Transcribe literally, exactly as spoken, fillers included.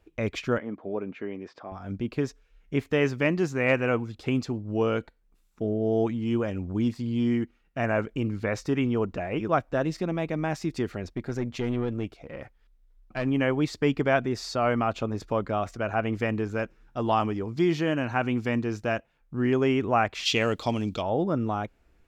extra important during this time, because if there's vendors there that are keen to work for you and with you and have invested in your day, like that is going to make a massive difference because they genuinely care. And, you know, we speak about this so much on this podcast about having vendors that align with your vision and having vendors that really like share a common goal and like